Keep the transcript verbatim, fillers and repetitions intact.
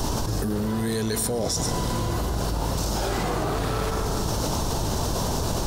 really fast.